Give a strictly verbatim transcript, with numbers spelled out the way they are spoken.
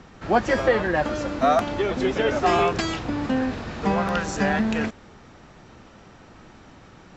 What's your favorite episode? Huh? Dude, um, one was Zach.